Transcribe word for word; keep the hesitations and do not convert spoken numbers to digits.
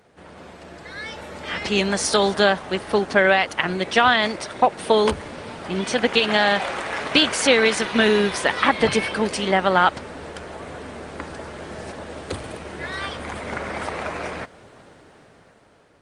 Happy in the Stalder with full pirouette, and the Giant hopful into the Ginger. Big series of moves that had the difficulty level up.